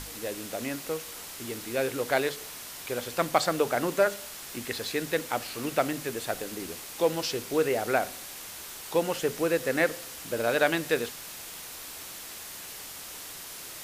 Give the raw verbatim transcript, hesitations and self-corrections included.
de ayuntamientos y entidades locales que las están pasando canutas y que se sienten absolutamente desatendidos. ¿Cómo se puede hablar? ¿Cómo se puede tener verdaderamente...